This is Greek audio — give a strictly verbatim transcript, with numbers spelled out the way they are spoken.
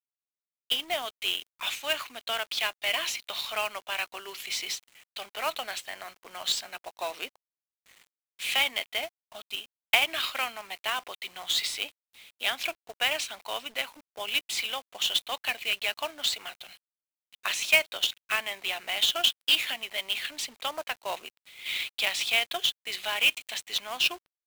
είναι ότι αφού έχουμε τώρα πια περάσει το χρόνο παρακολούθησης των πρώτων ασθενών που νόσησαν από COVID, φαίνεται ότι ένα χρόνο μετά από την νόσηση, οι άνθρωποι που πέρασαν COVID έχουν πολύ ψηλό ποσοστό καρδιαγγειακών νοσημάτων. Ασχέτως αν ενδιαμέσως είχαν ή δεν είχαν συμπτώματα COVID και ασχέτως της βαρύτητας της νόσου